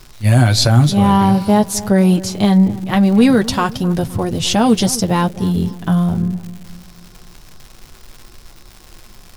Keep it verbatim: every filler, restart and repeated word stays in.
Yeah, it sounds yeah, like it. Yeah, that's great. And I mean, we were talking before the show just about the um,